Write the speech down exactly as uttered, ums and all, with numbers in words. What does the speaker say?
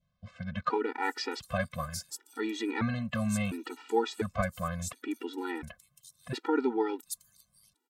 for the Dakota Access Pipeline are using eminent domain to force their pipeline into people's land. This part of the world